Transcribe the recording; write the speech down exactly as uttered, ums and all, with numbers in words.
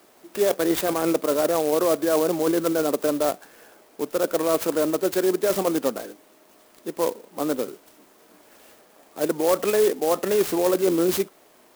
ദ്വിതീയ പരീക്ഷാ മാനദണ്ഡ പ്രകാരം ഓരോ അധ്യാപകനും മൂല്യനിർണ്ണയം നടത്തേണ്ട ഉത്തരക്കടലാസുകളുടെ എണ്ണത്തിൽ ചെറിയ വ്യത്യാസം വന്നിട്ടുണ്ടായിരുന്നു. ഇപ്പോൾ വന്നിട്ടത് അതിൽ ബോട്ടണി ബോട്ടണി സുവോളജി മ്യൂസിക്